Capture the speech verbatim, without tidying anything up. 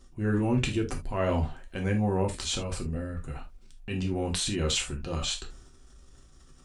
We are going to get the pile, and then we're off to South America, and you won't see us for dust.